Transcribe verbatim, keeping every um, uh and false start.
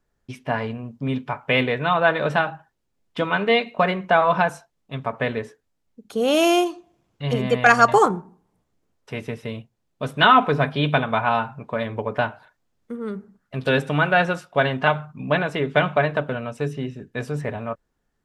y está en mil papeles. No, dale, o sea, yo mandé cuarenta hojas en papeles. ¿Qué? Eh, ¿De para Eh, Japón? sí, sí, sí. Pues no, pues aquí para la embajada en Co- en Bogotá. Ujú. Entonces tú mandas esos cuarenta, bueno, sí, fueron cuarenta, pero no sé si eso será normal.